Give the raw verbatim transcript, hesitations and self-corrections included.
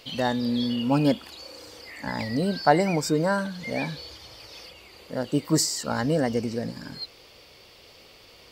dan monyet. Nah, ini paling musuhnya ya, ya tikus. Wah, inilah jadi juga nih.